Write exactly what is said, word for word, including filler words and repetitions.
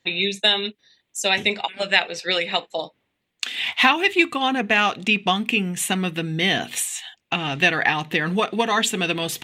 to use them. So I think all of that was really helpful. How have you gone about debunking some of the myths uh, that are out there? And what, what are some of the most